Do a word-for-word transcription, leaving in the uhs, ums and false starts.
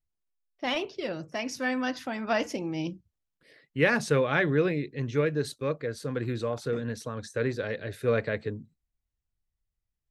Thank you. Thanks very much for inviting me. Yeah, so I really enjoyed this book. As somebody who's also in Islamic studies, I, I feel like I can